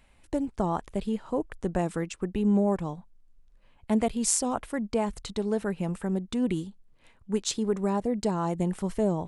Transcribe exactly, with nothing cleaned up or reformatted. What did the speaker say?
been thought that he hoped the beverage would be mortal, and that he sought for death to deliver him from a duty which he would rather die than fulfill.